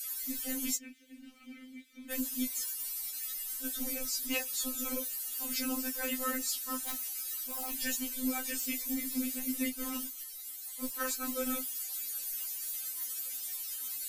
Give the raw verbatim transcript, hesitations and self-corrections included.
Then eat the toils, yet so the function of the calibers perfect. So I just need to adjust it to it later on. But first I'm gonna